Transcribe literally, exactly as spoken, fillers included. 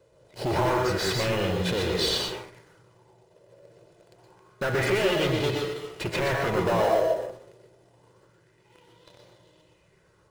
He hides a smiling face. Now before I even get to talking about